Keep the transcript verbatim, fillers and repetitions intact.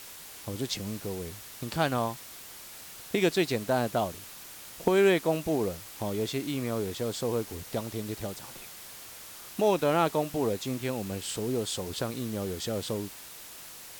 我就请问各位，你看哦，一个最简单的道理，辉瑞公布了，哦，有些疫苗有些受惠股当天就跳涨停。莫德纳公布了，今天我们所有手上疫苗有效的收